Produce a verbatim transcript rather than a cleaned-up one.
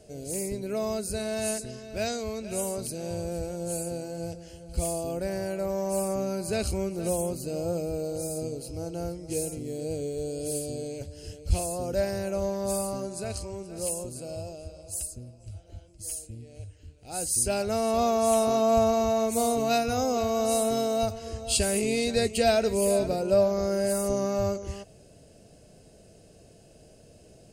این روزه به اون روزه، کار روزه خون روزه، منم گریه کار روزه خون روزه. السلام علی شهید کرب و بلا،